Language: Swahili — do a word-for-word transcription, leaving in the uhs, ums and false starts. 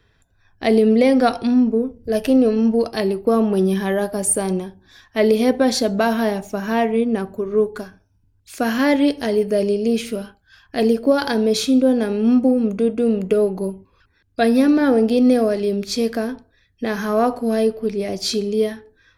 Alimlenga mbu, lakini mbu alikuwa mwenye haraka sana. Alihepa shabaha ya fahari na kuruka. Fahari alidhalilishwa. Alikuwa ameshindwa na mbu mdudu mdogo. Wanyama wengine walimcheka na hawakuwahi kuliachilia.